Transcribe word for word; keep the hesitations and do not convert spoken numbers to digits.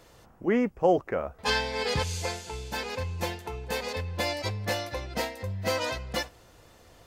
Wee polka.